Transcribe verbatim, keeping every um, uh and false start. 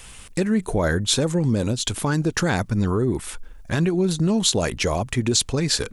It required several minutes to find the trap in the roof, and it was no slight job to displace it.